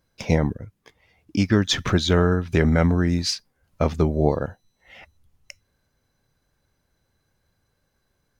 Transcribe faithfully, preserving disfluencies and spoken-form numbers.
camera, eager to preserve their memories of the war.